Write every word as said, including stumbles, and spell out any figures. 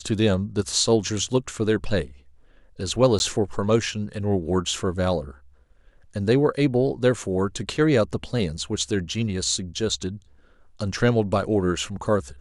to them that the soldiers looked for their pay, as well as for promotion and rewards for valor, and they were able, therefore, to carry out the plans which their genius suggested, untrammeled by orders from Carthage.